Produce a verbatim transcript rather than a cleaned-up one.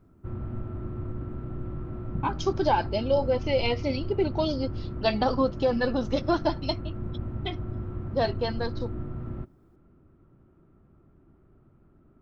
हाँ छुप जाते हैं लोग, ऐसे ऐसे नहीं कि बिल्कुल गड्ढा खोद के अंदर घुस गए नहीं। घर के अंदर छुप